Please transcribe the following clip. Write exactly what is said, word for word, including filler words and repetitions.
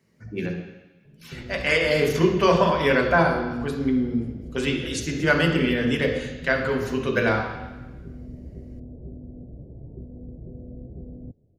È, è frutto, in realtà, così istintivamente mi viene a dire che è anche un frutto della